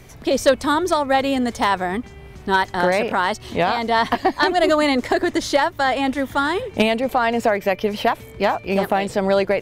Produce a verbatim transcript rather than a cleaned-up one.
Okay, so Tom's already in the tavern. Not a uh, surprise. Yeah. And uh, I'm going to go in and cook with the chef, uh, Andrew Fine. Andrew Fine is our executive chef. Yeah, you can find wait. some really great